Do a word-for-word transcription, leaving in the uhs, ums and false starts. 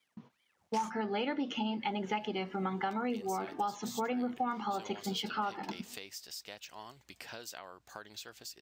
Walker later became an executive for Montgomery Ward while supporting reform politics in Chicago. A face to sketch on because our parting surface